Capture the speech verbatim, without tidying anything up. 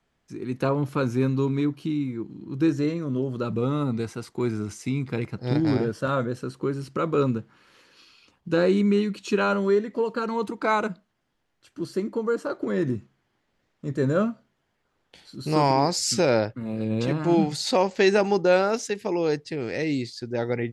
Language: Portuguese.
Eles estavam fazendo meio que o desenho novo da banda, essas coisas assim, caricatura, Aham. sabe? Essas coisas pra banda. Daí meio que tiraram ele e colocaram outro cara, tipo, sem conversar com ele, entendeu? So- Sobre. Nossa! É, Tipo, só fez a mudança e falou, "É, tio, é isso, agora